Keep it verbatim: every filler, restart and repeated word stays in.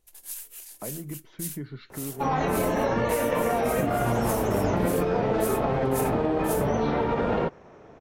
Einige psychische Störungen.